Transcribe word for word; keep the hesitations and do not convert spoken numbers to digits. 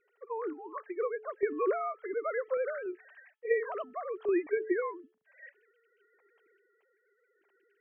Así que lo que está haciendo la secretaria federal es al amparo su discreción.